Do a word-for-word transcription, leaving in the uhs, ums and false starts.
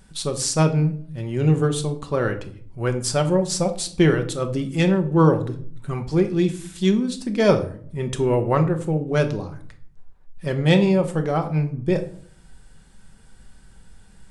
such sudden and universal clarity. When several such spirits of the inner world completely fuse together into a wonderful wedlock, and many a forgotten bit